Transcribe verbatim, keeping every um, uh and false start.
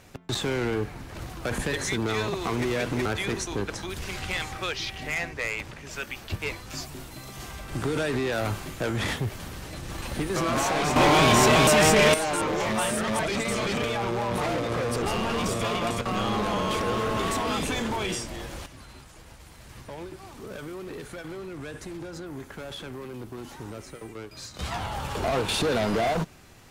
Sir, I fixed it now. I'm the admin, I fixed it. The boot team can't push, can they? Because they'll be kicked. Good idea. He does not say Only everyone, if everyone in red team does it, we crash everyone in the blue team. That's how it works. Oh shit, on God.